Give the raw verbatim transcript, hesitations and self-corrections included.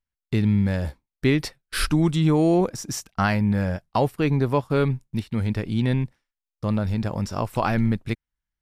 im Bildstudio. Es ist eine aufregende Woche, nicht nur hinter Ihnen, sondern hinter uns auch, vor allem mit Blick